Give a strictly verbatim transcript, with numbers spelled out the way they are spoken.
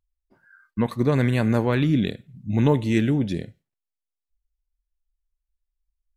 Но когда на меня навалили многие люди,